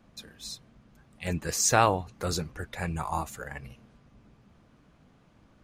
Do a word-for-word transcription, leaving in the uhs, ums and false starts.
and the cell doesn't pretend to offer any.